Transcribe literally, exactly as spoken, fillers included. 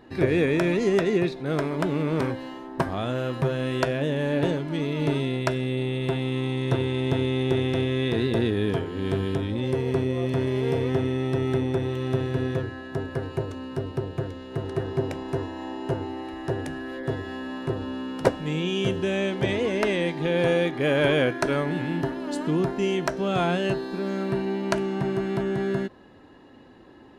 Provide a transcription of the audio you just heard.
कृष्णं भावयामि नीदमेघगत्रं स्तुतिपात्रम्